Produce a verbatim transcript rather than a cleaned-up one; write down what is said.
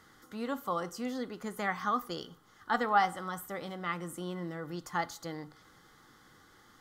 beautiful, it's usually because they're healthy. Otherwise, unless they're in a magazine and they're retouched and